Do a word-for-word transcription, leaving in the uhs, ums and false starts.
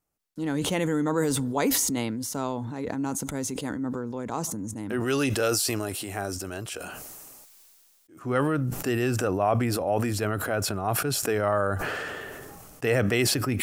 You know, he can't even remember his wife's name, so I, I'm not surprised he can't remember Lloyd Austin's name. It really does seem like he has dementia. Whoever it is that lobbies all these Democrats in office, they are, they have basically